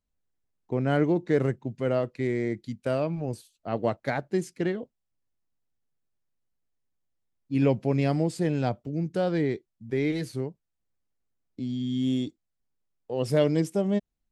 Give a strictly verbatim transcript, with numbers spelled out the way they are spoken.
con algo que recuperaba, que quitábamos aguacates, creo, y lo poníamos en la punta de, de eso. Y, o sea, honestamente,